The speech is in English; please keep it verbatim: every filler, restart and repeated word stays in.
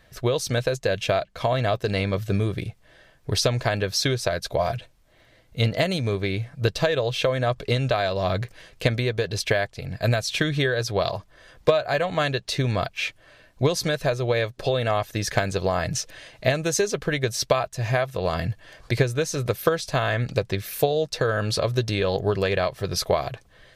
with Will Smith as Deadshot calling out the name of the movie. We're some kind of Suicide Squad. In any movie, the title showing up in dialogue can be a bit distracting, and that's true here as well. But I don't mind it too much. Will Smith has a way of pulling off these kinds of lines, and this is a pretty good spot to have the line, because this is the first time that the full terms of the deal were laid out for the squad.